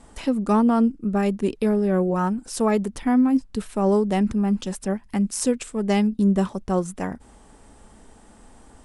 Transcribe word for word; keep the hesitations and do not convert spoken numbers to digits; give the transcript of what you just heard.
have gone on by the earlier one, so I determined to follow them to Manchester and search for them in the hotels there.